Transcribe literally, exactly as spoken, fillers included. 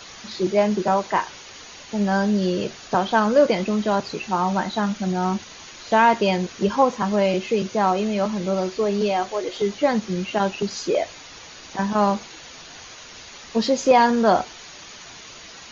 时间比较赶，可能你早上六点钟就要起床，晚上可能十二点以后才会睡觉，因为有很多的作业或者是卷子你需要去写。然后我是西安的，